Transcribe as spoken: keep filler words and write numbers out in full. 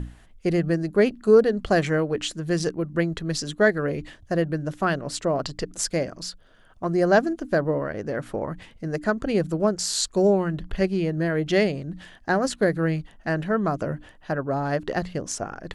It had been the great good and pleasure which the visit would bring to Missus Greggory that had been the final straw to tip the scales. On the eleventh of February, therefore, in the company of the once scorned Peggy and Mary Jane, Alice Greggory and her mother had arrived at Hillside.